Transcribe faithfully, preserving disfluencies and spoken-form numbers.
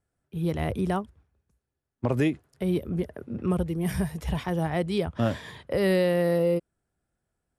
هي العائله مرضي اي مرضي ترى حاجه عاديه. آه. آه